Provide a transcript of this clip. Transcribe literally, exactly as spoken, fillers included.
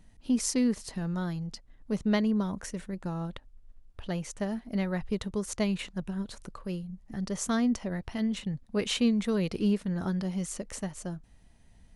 He soothed her mind with many marks of regard, placed her in a reputable station about the Queen, and assigned her a pension which she enjoyed even under his successor.